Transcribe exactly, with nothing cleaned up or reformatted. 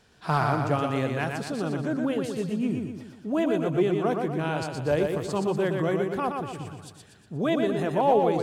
Hi, I'm John Ed Matheson, and a good Wednesday to you. Women are being recognized today for some of their great accomplishments. Women have always